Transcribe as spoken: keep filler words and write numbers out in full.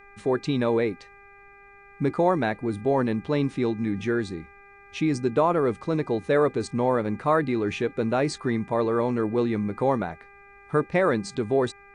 fourteen oh eight. McCormack was born in Plainfield, New Jersey. She is the daughter of clinical therapist Nora and car dealership and ice cream parlor owner William McCormack. Her parents divorced